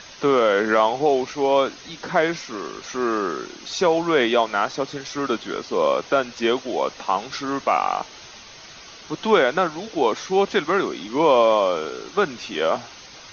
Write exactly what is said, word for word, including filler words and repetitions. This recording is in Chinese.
对，然后说一开始是萧睿要拿萧琴师的角色，但结果唐诗把不对。那如果说这里边有一个问题啊，